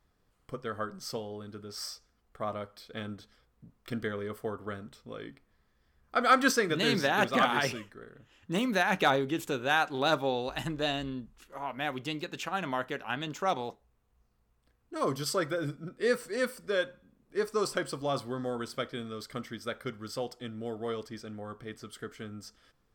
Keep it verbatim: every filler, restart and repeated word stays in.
put their heart and soul into this product and can barely afford rent. Like, I'm, I'm just saying that Name there's, that there's guy. obviously greater. Name that guy who gets to that level and then, oh man, we didn't get the China market. I'm in trouble. No, just like that. If if that if those types of laws were more respected in those countries, that could result in more royalties and more paid subscriptions.